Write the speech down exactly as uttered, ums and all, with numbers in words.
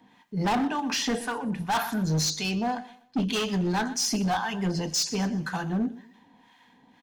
Landungsschiffe und Waffensysteme, die gegen Landziele eingesetzt werden können,